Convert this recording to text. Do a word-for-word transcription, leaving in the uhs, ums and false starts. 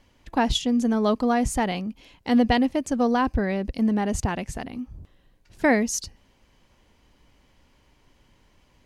questions in the localized setting and the benefits of olaparib in the metastatic setting. First,